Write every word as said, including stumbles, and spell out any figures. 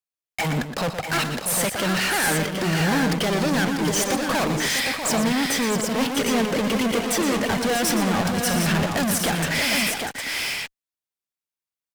en pop-up second hand i Modgallerian i Stockholm. Så min tid räcker helt enkelt inte tid att göra så många outfits som jag hade önskat.